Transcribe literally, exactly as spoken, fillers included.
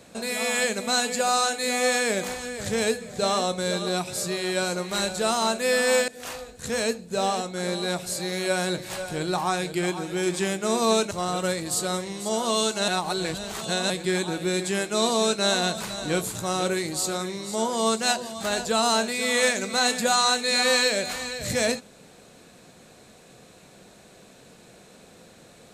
مجانين خدام الحسين مجانين خدام الحسين كل عقل بجنون فار يسمونه علش عقل بجنونه يفخر يسمونه مجانين مجانين خد